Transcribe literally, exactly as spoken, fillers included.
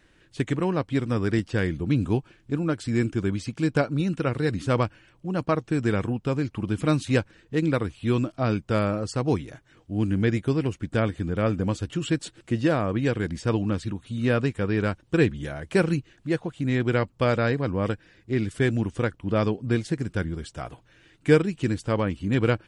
Se quebró la pierna derecha el domingo en un accidente de bicicleta mientras realizaba una parte de la ruta del Tour de Francia en la región Alta Saboya. Un médico del Hospital General de Massachusetts, que ya había realizado una cirugía de cadera previa a Kerry, viajó a Ginebra para evaluar el fémur fracturado del secretario de Estado. Kerry, quien estaba en Ginebra,